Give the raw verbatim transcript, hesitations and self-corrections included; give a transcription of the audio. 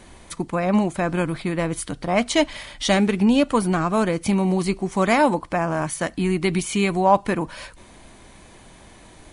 poemu u februaru hiljadu devetsto treće. Šenberg nije poznavao recimo muziku Foreovog Peleasa ili Debisijevu operu,